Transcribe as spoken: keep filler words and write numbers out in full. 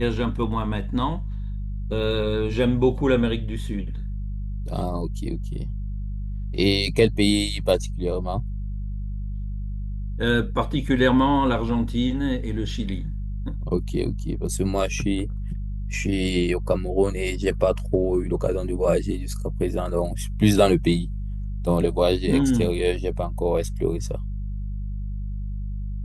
voyage un peu moins maintenant. Euh, j'aime beaucoup l'Amérique du Sud. Ah, ok, ok. Et quel pays particulièrement? Euh, particulièrement l'Argentine et le Chili. Ok, ok. Parce que moi, je suis, je suis au Cameroun et j'ai pas trop eu l'occasion de voyager jusqu'à présent. Donc, je suis plus dans le pays. Dans les voyages Hmm. extérieurs, j'ai pas encore exploré ça.